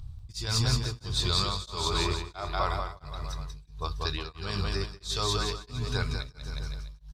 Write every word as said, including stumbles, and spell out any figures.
Inicialmente funcionó sobre apartment, posteriormente sobre Internet.